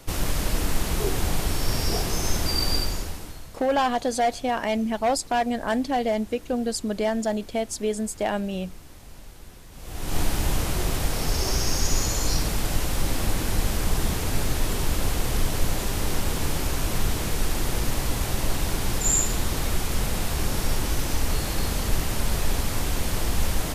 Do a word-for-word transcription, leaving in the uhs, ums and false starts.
Kohler hatte seither einen herausragenden Anteil der Entwicklung des modernen Sanitätswesens der Armee.